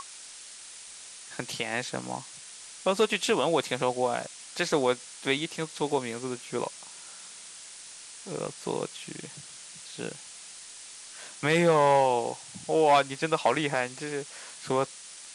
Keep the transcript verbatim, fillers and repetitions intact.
很甜是吗？恶作剧之吻我听说过哎，这是我唯一听说过名字的剧了。恶作剧之没有哇，你真的好厉害！你这是说